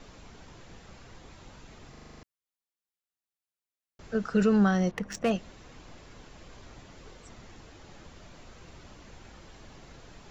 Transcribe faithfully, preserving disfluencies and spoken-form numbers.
그 그룹만의 특색.